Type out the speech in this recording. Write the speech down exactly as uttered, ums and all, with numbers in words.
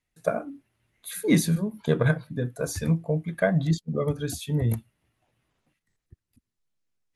Tá difícil, viu, quebrar deve estar sendo complicadíssimo jogar contra esse time aí.